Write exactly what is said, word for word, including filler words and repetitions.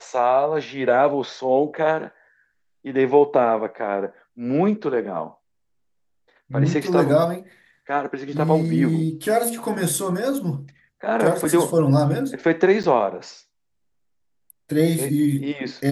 sala, girava o som, cara, e daí voltava, cara. Muito legal. Parecia Muito que legal, tava, hein? cara, parecia que a gente tava ao vivo. E que horas que começou mesmo? Que Cara, horas que foi, vocês deu, foram lá mesmo? foi três horas. Três Três- e Isso.